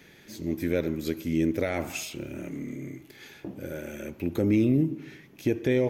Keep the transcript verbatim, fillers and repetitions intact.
Se não tivermos aqui entraves uh, uh, pelo caminho, que até ao